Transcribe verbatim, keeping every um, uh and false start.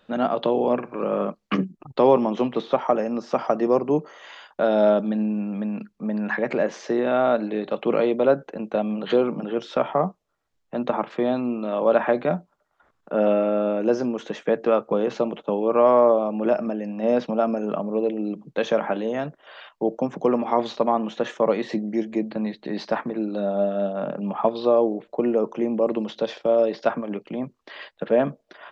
ان انا اطور آه، اطور منظومة الصحة، لان الصحة دي برضو آه، من من من الحاجات الأساسية لتطوير أي بلد. أنت من غير من غير صحة أنت حرفيا ولا حاجة. آه لازم مستشفيات تبقى كويسة متطورة، ملائمة للناس، ملائمة للأمراض المنتشرة حاليا، وتكون في كل محافظة طبعا مستشفى رئيسي كبير جدا يست- يستحمل آه المحافظة، وفي كل إقليم برضو مستشفى يستحمل الإقليم. أنت فاهم؟